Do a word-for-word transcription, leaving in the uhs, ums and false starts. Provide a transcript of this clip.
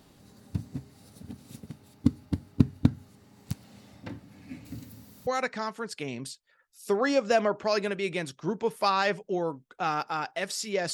Four out of conference games. Three of them are probably going to be against Group of Five or uh, uh, F C S